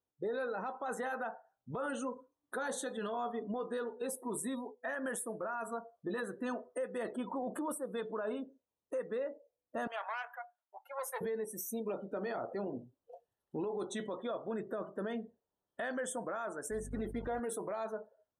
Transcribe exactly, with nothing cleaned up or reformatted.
Beleza, rapaziada, banjo, caixa de nove, modelo exclusivo Emerson Brasa, beleza? Tem um E B aqui, o que você vê por aí, E B é a minha marca, o que você vê nesse símbolo aqui também, ó, tem um, um logotipo aqui, ó, bonitão aqui também, Emerson Brasa, isso aí significa Emerson Brasa,